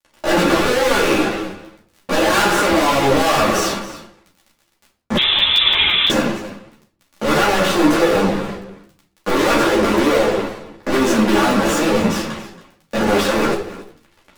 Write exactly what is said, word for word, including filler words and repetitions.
and the glory that Absalom was. We're not actually told directly the real reason behind the scenes in verse eight.